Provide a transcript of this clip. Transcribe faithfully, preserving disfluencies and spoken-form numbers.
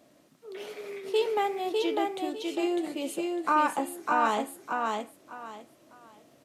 He managed, he managed to do his R S I